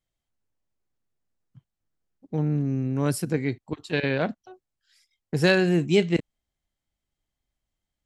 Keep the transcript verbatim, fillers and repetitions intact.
Un nueve siete que escuche harto. Que sea de diez de